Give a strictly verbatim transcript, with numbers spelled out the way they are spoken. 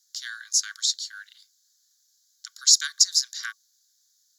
care in cybersecurity. The perspectives and patterns